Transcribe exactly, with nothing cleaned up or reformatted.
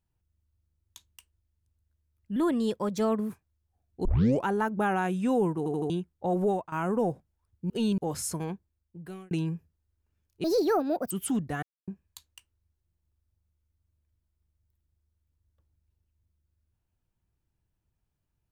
Lónìí Ọjọ́rú, òjò alágbára yóò rọ̀ ní ọwọ́ àárọ̀ ní ọ̀sán ganrin. Èyí yóò mú òtútù dání.